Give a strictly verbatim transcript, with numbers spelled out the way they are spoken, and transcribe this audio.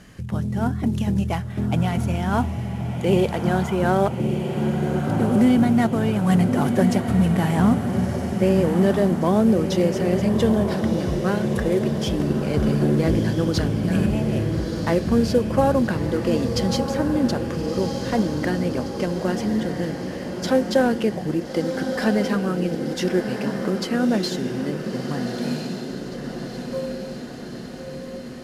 리포터 함께합니다. 안녕하세요. 네, 안녕하세요. 오늘 만나볼 영화는 또 어떤 작품인가요? 네, 오늘은 먼 우주에서의 생존을 다룬 영화 그래비티에 대해 이야기 나누고자 합니다. 네. 알폰소 쿠아론 감독의 이천십삼 년 작품으로 한 인간의 역경과 생존을 철저하게 고립된 극한의 상황인 우주를 배경으로 체험할 수 있는 영화입니다.